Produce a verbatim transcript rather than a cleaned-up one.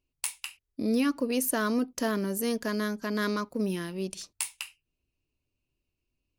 nnya ku bisaamu ttaano zenkanankana amakumi abiri.